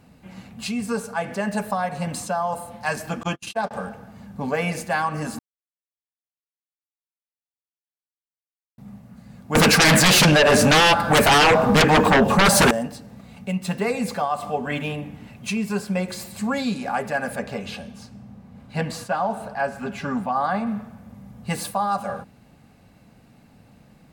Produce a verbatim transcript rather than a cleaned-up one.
Jesus identified himself as the Good Shepherd who lays down his life. With a transition that is not without biblical precedent, in today's gospel reading, Jesus makes three identifications: himself as the true vine, his Father,